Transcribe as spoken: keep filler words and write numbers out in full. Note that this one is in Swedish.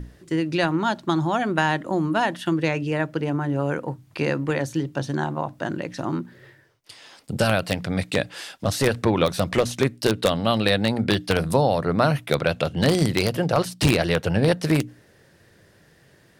Inte glömma att man har en värld, omvärld som reagerar på det man gör och börjar slipa sina vapen liksom. Det där har jag tänkt på mycket. Man ser ett bolag som plötsligt utan anledning byter varumärke och berättar att nej, vi heter inte alls Telia utan nu heter vi